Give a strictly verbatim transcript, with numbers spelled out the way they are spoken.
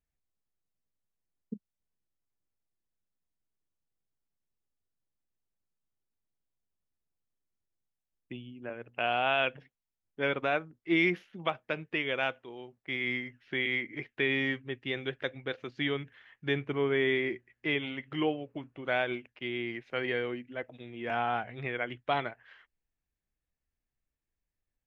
Sí, la verdad, la verdad es bastante grato que se esté metiendo esta conversación dentro de el globo cultural que es a día de hoy la comunidad en general hispana.